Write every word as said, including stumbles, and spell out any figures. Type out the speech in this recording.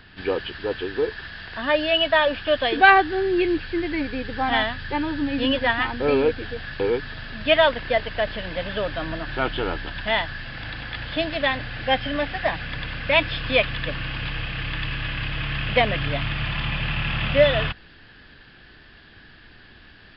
Kaçırdı? Aha yenge daha üç dört ay. Bazının yirmisinde de ödeydi bana. He. Ben o zaman yenge daha. Evet. Evet. Geri aldık geldik kaçırınca biz oradan bunu. Serçelerden. He. Şimdi ben kaçırması da ben çiftliğe gittim. Demediye. Böyle